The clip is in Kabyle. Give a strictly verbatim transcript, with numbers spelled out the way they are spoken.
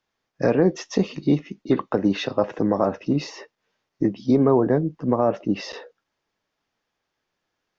Err-d taklit i leqdic ɣef temɣart-is d yimawlan n temɣart-is.